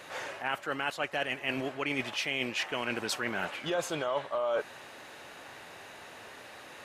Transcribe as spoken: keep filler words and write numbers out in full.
after a match like that, and, and what do you need to change going into this rematch? Yes and no. Uh,